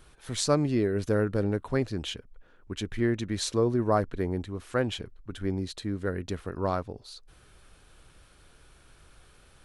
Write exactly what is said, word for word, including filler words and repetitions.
For some years there had been an acquaintanceship, which appeared to be slowly ripening into a friendship between these two very different rivals.